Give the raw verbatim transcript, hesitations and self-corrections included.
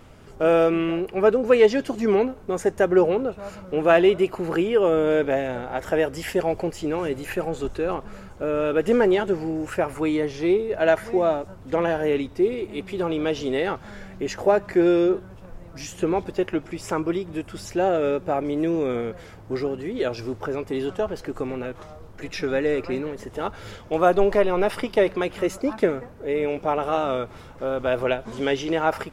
Euh, on va donc voyager autour du monde dans cette table ronde. On va aller découvrir euh, ben, à travers différents continents et différents auteurs euh, ben, des manières de vous faire voyager à la fois dans la réalité et puis dans l'imaginaire. Et je crois que justement peut-être le plus symbolique de tout cela euh, parmi nous euh, aujourd'hui, alors je vais vous présenter les auteurs parce que comme on a plus de chevalet avec les noms, et cetera. On va donc aller en Afrique avec Mike Resnick et on parlera euh, euh, bah, voilà, d'imaginaire africain